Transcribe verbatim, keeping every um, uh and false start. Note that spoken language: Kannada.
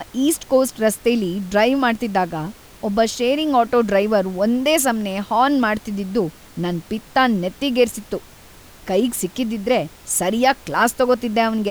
ಈಸ್ಟ್ ಕೋಸ್ಟ್ ರಸ್ತೆಲಿ ಡ್ರೈವ್ ಮಾಡ್ತಿದ್ದಾಗ ಒಬ್ಬ ಶೇರಿಂಗ್ ಆಟೋ ಡ್ರೈವರ್ ಒಂದೇ ಸಮ್ನೇ ಹಾರ್ನ್ ಮಾಡ್ತಿದ್ದಿದ್ದು ನನ್ ಪಿತ್ತನ್ ನೆತ್ತಿಗೇರ್ಸಿತ್ತು. ಕೈಗ್ ಸಿಕ್ಕಿದ್ದಿದ್ರೆ ಸರ್ಯಾಗ್ ಕ್ಲಾಸ್ ತಗೋತಿದ್ದೆ ಅವ್ನಿಗೆ.